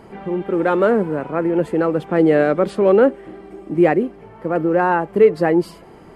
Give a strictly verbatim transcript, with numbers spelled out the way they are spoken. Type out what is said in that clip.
Un programa de Ràdio Nacional d'Espanya a Barcelona, diari, que va durar tretze anys